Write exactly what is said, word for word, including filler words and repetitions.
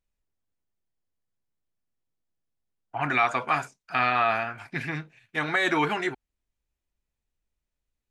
อ๋อ The Last of Us อ่ายังไม่ได้ดูช่วงนี้